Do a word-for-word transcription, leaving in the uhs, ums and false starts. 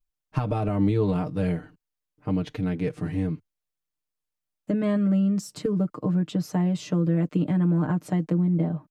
How about our mule out there? How much can I get for him? The man leans to look over Josiah's shoulder at the animal outside the window.